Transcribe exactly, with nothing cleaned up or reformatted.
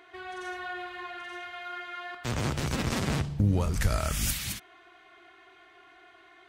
Wildcard.